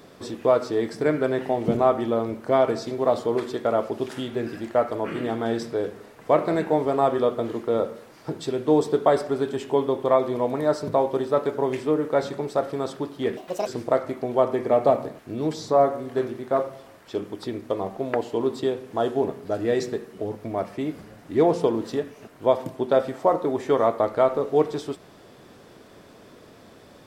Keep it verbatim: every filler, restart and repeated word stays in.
O situație extrem de neconvenabilă în care singura soluție care a putut fi identificată, în opinia mea, este foarte neconvenabilă, pentru că cele două sute paisprezece școli doctorale din România sunt autorizate provizoriu ca și cum s-ar fi născut ieri. Sunt practic cumva degradate. Nu s-a identificat, cel puțin până acum, o soluție mai bună. Dar ea este, oricum ar fi, e o soluție, va putea fi foarte ușor atacată orice susținere.